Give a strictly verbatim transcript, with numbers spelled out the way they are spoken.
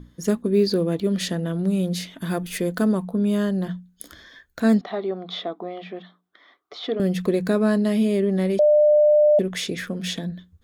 Riza kuba izooba ry'omushana mwingi aha bicweka makumi ana kandi tihari omugisha gw'enjura. Tikirungi kureka abaana aheeru nari ekirikushiisha omushana.